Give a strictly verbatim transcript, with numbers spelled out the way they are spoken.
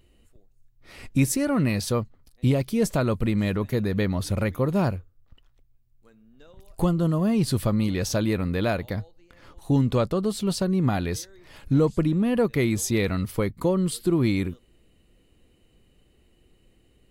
Hicieron eso, y aquí está lo primero que debemos recordar. Cuando Noé y su familia salieron del arca, junto a todos los animales, lo primero que hicieron fue construir